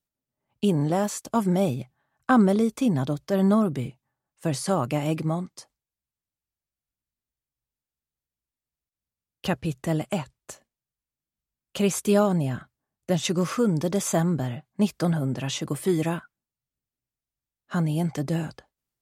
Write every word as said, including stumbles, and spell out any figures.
Inläst av mig, Amelie Tinnadotter Norby, för Saga Egmont. Kapitel ett. Christiania, den tjugosjunde december nittonhundratjugofyra. Han är inte död.